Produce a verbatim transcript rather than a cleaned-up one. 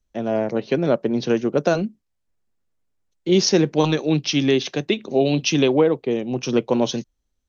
en la región, en la península de Yucatán, y se le pone un chile ixcatec o un chile güero que muchos le conocen